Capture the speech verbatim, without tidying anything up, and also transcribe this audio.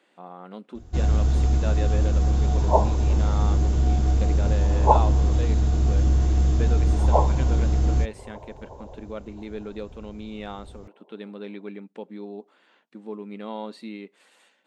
Uh, non tutti hanno la possibilità di avere la propria colonnina con cui caricare l'auto, che comunque vedo che si stanno facendo grandi progressi anche per quanto riguarda il livello di autonomia, soprattutto dei modelli quelli un po' più, più voluminosi.